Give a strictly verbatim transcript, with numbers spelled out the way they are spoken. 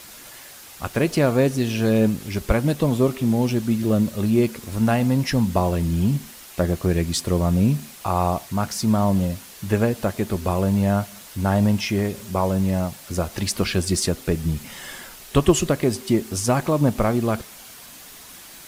A tretia vec je, že, že predmetom vzorky môže byť len liek v najmenšom balení, tak ako je registrovaný, a maximálne dve takéto balenia, najmenšie balenia za tristošesťdesiatpäť dní. Toto sú také tie základné pravidlá.